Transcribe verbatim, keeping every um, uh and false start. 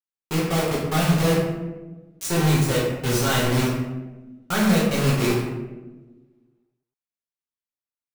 If I had Sydney said design, I had anything.